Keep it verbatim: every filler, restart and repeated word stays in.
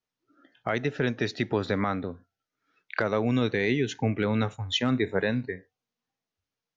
Hay diferentes tipos de mando, cada uno de ellos cumple una función diferente.